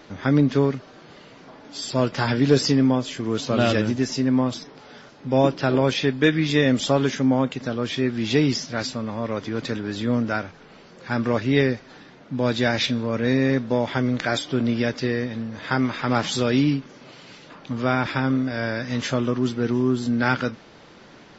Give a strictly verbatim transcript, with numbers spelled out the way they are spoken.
همینطور سال تحویل سینماست، شروع سال بله. جدید سینماست، با تلاش بویژه امسال شما که تلاش ویژه‌ای است، رسانه‌ها، رادیو، تلویزیون در همراهی با جشنواره با همین قصد و نیت هم هم‌افزایی و هم انشالله روز به روز نقد